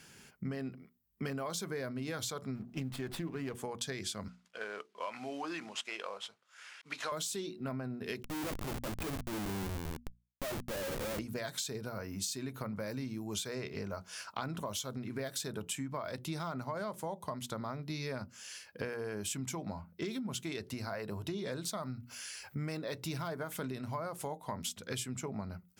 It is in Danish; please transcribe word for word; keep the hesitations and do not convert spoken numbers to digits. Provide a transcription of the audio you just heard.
men, men også være mere sådan initiativrig og foretage sig, øh, og modig måske også. Vi kan også se, når man øh, kigger på iværksættere i Silicon Valley i U S A eller andre sådan iværksættertyper, at de har en højere forekomst af mange af de her øh, symptomer. Ikke måske, at de har A D H D alle sammen, men at de har i hvert fald en højere forekomst af symptomerne.